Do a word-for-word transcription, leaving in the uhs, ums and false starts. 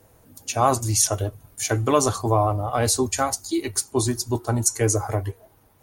Část výsadeb však byla zachována a je součástí expozic botanické zahrady.